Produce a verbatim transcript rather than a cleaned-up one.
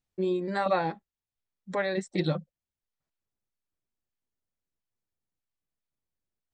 ni nada por el estilo.